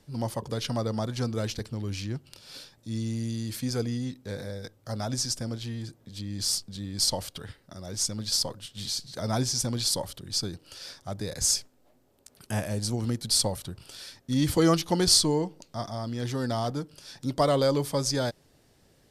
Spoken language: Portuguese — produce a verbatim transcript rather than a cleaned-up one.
numa faculdade chamada Mário de Andrade Tecnologia, e fiz ali é, análise de sistema de, de, de software, análise de sistema de, so, de, de, análise de sistema de software, isso aí, A D S, é, é, desenvolvimento de software. E foi onde começou a, a minha jornada. Em paralelo, eu fazia